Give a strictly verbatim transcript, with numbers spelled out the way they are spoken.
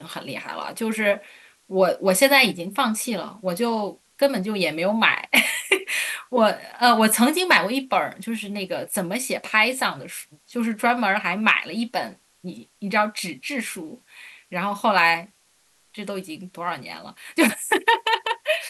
很厉害了，就是我我现在已经放弃了，我就根本就也没有买。我呃，我曾经买过一本儿就是那个怎么写 Python 的书，就是专门儿还买了一本，你你知道纸质书，然后后来这都已经多少年了，就